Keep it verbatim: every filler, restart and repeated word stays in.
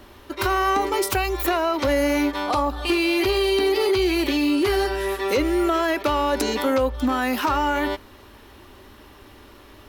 Call my strength away, oh in my body broke my heart.